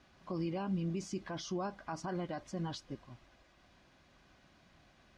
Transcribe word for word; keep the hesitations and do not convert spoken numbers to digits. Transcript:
Dira minbizi kasuak azaleratzen hasteko.